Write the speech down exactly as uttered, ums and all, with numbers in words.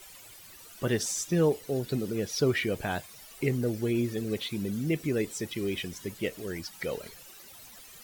but is still ultimately a sociopath in the ways in which he manipulates situations to get where he's going.